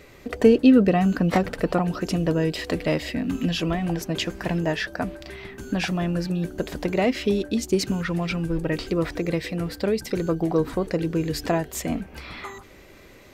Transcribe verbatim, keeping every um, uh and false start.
И выбираем контакт, которому мы хотим добавить фотографию. Нажимаем на значок карандашика. Нажимаем «Изменить под фотографией», и здесь мы уже можем выбрать либо фотографии на устройстве, либо Google Фото, либо иллюстрации.